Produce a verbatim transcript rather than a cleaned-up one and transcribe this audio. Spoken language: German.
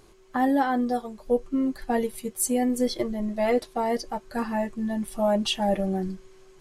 Alle anderen Gruppen qualifizieren sich in den weltweit abgehaltenen Vorentscheidungen.